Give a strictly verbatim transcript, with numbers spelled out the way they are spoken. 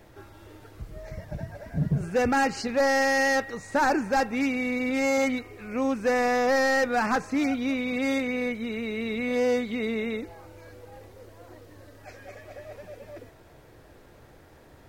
ز مشرق سر زدی روز حسی